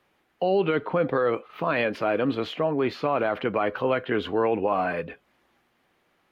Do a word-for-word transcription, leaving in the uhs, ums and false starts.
Older Quimper faience items are strongly sought after by collectors worldwide.